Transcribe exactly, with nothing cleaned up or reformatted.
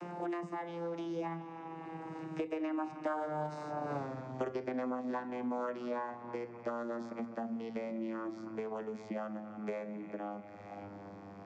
una sabiduría que tenemos todos, porque tenemos la memoria de todos estos milenios de evolución dentro.